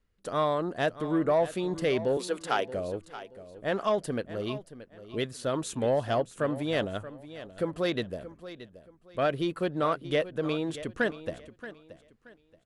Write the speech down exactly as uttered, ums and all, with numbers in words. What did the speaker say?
on at the Rudolphine tables of Tycho, and ultimately, with some small help from Vienna, completed them. But he could not get the means to print them.